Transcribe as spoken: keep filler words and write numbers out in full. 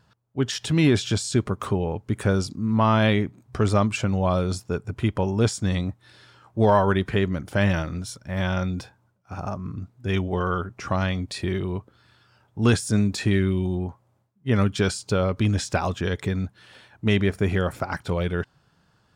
which to me is just super cool, because my presumption was that the people listening were already Pavement fans, and um, they were trying to listen to, you know, just uh, be nostalgic, and maybe if they hear a factoid or